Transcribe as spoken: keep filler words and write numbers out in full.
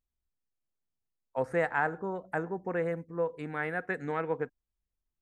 O sea, algo, algo, por ejemplo, imagínate, no algo que